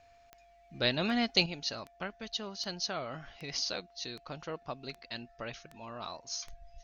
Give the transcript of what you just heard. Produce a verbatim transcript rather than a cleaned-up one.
By nominating himself perpetual censor, he sought to control public and private morals.